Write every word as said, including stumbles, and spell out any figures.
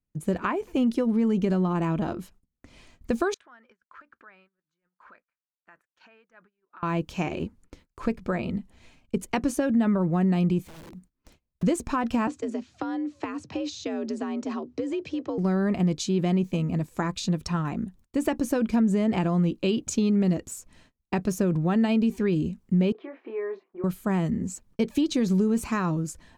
that I think you'll really get a lot out of. The first one is Quick Brain with Jim Kwik. That's K W I K, Quick Brain. It's episode number one ninety-three. This podcast is a fun, fast-paced show designed to help busy people learn and achieve anything in a fraction of time. This episode comes in at only eighteen minutes. Episode one ninety-three, Make Your Fears Your Friends. It features Lewis Howes,